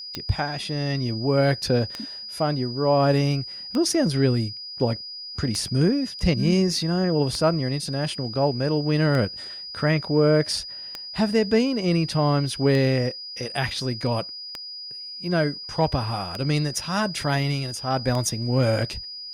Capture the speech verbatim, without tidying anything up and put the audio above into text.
your passion, your work to fund your writing. It all sounds really like pretty smooth. Ten years, you know, all of a sudden you're an international gold medal winner at Crankworx. Have there been any times where it actually got, you know, proper hard? I mean, it's hard training and it's hard balancing work.